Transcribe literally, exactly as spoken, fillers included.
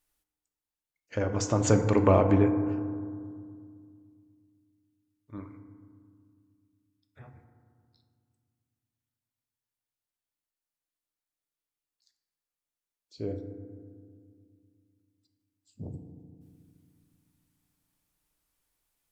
È abbastanza improbabile. Mm. Sì.